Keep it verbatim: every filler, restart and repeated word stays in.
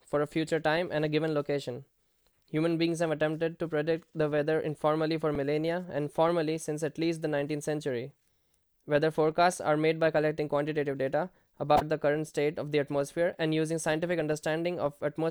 for a future time and a given location. Human beings have attempted to predict the weather informally for millennia and formally since at least the nineteenth century. Weather forecasts are made by collecting quantitative data about the current state of the atmosphere and using scientific understanding of atmospheric